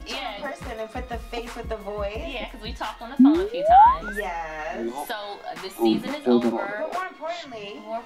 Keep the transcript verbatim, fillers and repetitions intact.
yeah. in person and put the face with the voice. Yeah, because we talked on the phone a few times. Yes. So uh, this season is over. But more importantly, more